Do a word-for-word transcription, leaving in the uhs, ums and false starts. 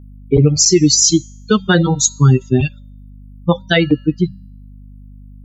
et lancé le site top annonce point F R, portail de petite